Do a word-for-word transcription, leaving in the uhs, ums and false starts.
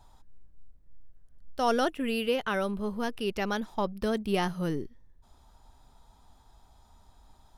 তলত ঋৰে আৰম্ভ হোৱা কেইটামান শব্দ দিয়া হ'ল